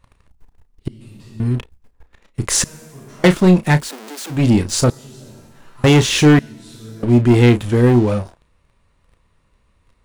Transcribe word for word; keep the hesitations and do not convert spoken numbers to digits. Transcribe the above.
He continued, except for trifling acts of disobedience, such as that, I assure you, sir, that we behaved very well.